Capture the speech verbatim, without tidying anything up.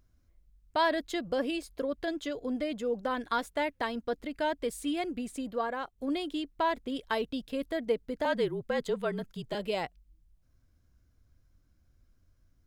भारत च बही स्त्रोतन च उं'दे जोगदान आस्तै टाइम पत्रिका ते सी.ऐन्न.बी.सी. द्वारा उ'नें गी भारती आई टी खेतर दे पिता दे रूपै च वर्णत कीता गेआ ऐ।